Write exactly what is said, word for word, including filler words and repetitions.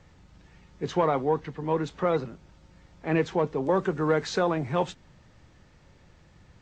It's what I've worked to promote as president. And it's what the work of direct selling helps